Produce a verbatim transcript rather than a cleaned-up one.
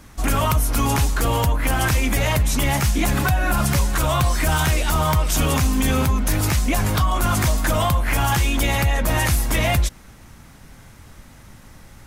prostu kochaj wiecznie, jak Bella pokochaj oczu miód, jak ona pokochaj niebezpiecznie.